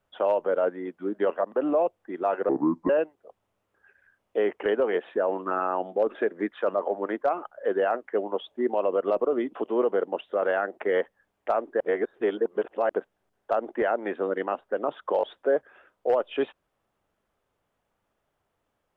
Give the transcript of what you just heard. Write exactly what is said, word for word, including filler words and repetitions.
s'opera di Duilio Campellotti, l'agromovimento, e credo che sia una, un buon servizio alla comunità ed è anche uno stimolo per la provincia, futuro per mostrare anche tante stelle per tanti anni sono rimaste nascoste o accessibili